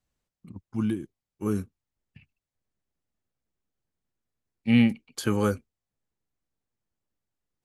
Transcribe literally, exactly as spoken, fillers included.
Pour les... Oui, hmm, c'est vrai.